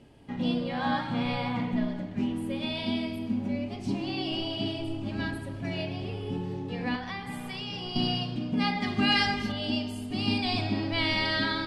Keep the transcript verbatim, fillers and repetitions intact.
In your hand, though the breezes through the trees, you're most so pretty, you're all I see. Let the world keep spinning round.